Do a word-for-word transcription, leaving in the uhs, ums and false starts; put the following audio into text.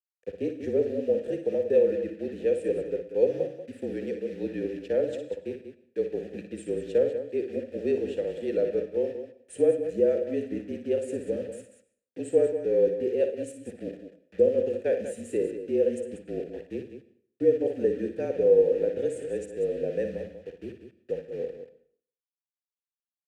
Ok, je vais vous montrer comment faire le dépôt déjà sur la plateforme. Il faut venir au niveau de Recharge. Ok, donc vous cliquez sur Recharge et vous pouvez recharger la plateforme soit via U S B T T R C vingt ou soit euh, T R I S tout court. Dans notre cas ici, c'est T R I S tout court. Ok, peu importe les deux cas, l'adresse reste euh, la même. Ok, donc euh,